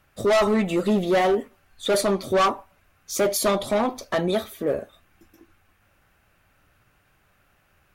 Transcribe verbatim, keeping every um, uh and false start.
trois rue du Rivial, soixante-trois, sept cent trente à Mirefleurs